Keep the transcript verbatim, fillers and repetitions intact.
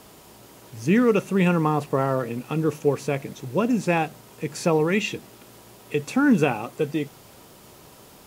zero to three hundred miles per hour in under four seconds. What is that acceleration? It turns out that the